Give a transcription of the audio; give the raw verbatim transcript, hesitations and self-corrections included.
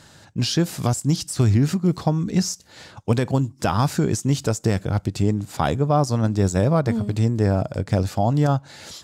ein Schiff, was nicht zur Hilfe gekommen ist. Und der Grund dafür ist nicht, dass der Kapitän feige war, sondern der selber, der Kapitän der California,